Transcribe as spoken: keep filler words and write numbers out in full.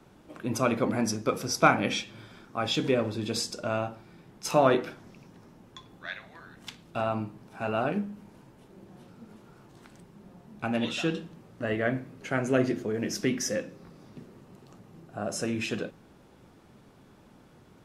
entirely comprehensive, but for Spanish, I should be able to just uh, type write a word. Um, hello, and then it should, there you go, translate it for you, and it speaks it. Uh, so you should